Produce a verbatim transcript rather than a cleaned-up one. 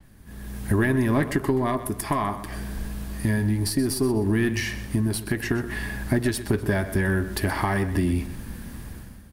I ran the electrical out the top, and you can see this little ridge in this picture. I just put that there to hide the